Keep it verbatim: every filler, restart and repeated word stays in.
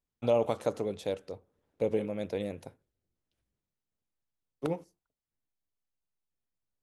andrò a qualche altro concerto, però per il momento niente. Tu?